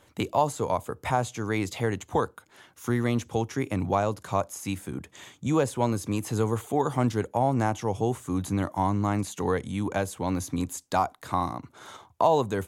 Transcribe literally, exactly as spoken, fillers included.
They also offer pasture-raised heritage pork, free-range poultry, and wild-caught seafood. U S Wellness Meats has over four hundred all-natural whole foods in their online store at u s wellness meats dot com. All of their